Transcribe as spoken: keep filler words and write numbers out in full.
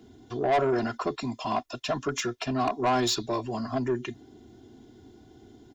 Water in a cooking pot, the temperature cannot rise above one hundred degrees.